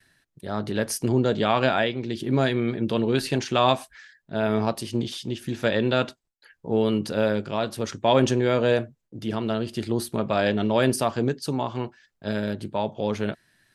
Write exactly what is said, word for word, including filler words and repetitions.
ja, die letzten hundert Jahre eigentlich immer im, im Dornröschenschlaf, äh, hat sich nicht, nicht viel verändert. Und äh, gerade zum Beispiel Bauingenieure, die haben dann richtig Lust, mal bei einer neuen Sache mitzumachen. Äh, die Baubranche